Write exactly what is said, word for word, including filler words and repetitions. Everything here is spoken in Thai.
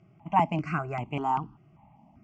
กลายเป็นข่าวใหญ่ไปแล้ว